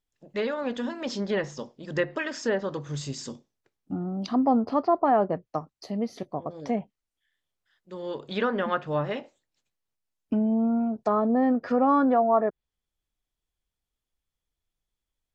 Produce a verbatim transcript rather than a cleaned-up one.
내용이 좀 흥미진진했어. 이거 넷플릭스에서도 볼 수 있어. 음, 한번 찾아봐야겠다. 재밌을 것 어, 같아. 너 이런 영화 좋아해? 음, 나는 그런 영화를